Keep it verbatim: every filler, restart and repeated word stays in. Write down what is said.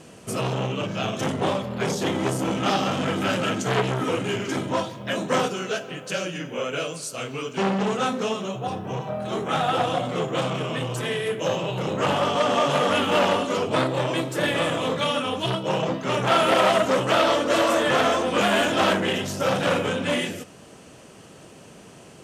It's all about to walk. I sing this alive and I train for new to walk. And brother, let me tell you what else I will do. But I'm gonna walk, walk around, walk around the big table, walk around, walk around the big table. Gonna walk, walk around, around, around when I reach the heavenly.